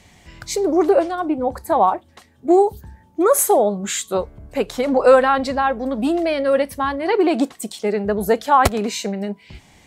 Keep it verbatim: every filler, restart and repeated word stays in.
Şimdi burada önemli bir nokta var. Bu nasıl olmuştu peki? Bu öğrenciler bunu bilmeyen öğretmenlere bile gittiklerinde bu zeka gelişiminin